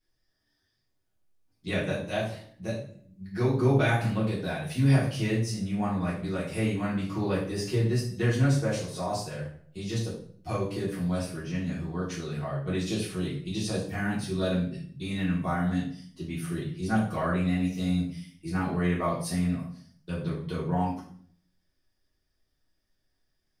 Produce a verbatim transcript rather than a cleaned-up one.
Yeah, that that that go go back and look at that. If you have kids and you wanna, like, be like, "Hey, you wanna be cool like this kid?" This there's no special sauce there. He's just a po kid from West Virginia who works really hard, but he's just free. He just has parents who let him b be in an environment to be free. He's not guarding anything. He's not worried about saying the the the wrong